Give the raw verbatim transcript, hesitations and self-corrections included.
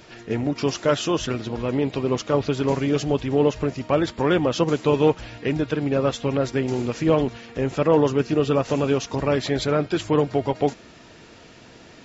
En muchos casos, el desbordamiento de los cauces de los ríos motivó los principales problemas, sobre todo en determinadas zonas de inundación. En Ferrol, los vecinos de la zona de Os Corrais y en Serantes fueron poco a poco